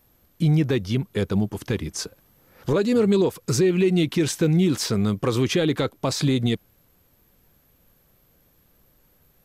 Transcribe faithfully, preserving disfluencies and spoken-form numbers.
и не дадим этому повториться. Владимир Милов, заявления Кирстен Нильсен прозвучали как последнее